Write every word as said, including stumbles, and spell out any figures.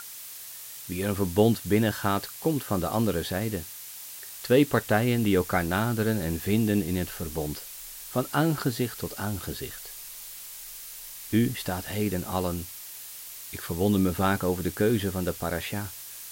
Wie er een verbond binnengaat, komt van de andere zijde. Twee partijen die elkaar naderen en vinden in het verbond, van aangezicht tot aangezicht. U staat heden allen. Ik verwonder me vaak over de keuze van de parasha.